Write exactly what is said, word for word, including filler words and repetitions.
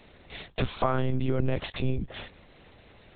to find your next team.